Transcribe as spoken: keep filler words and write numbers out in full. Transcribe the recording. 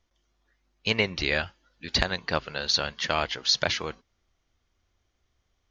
In India, lieutenant governors are in charge of special administrative functions.